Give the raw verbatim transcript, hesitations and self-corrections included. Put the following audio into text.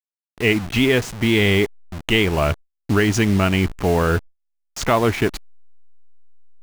a G S B A gala raising money for scholarships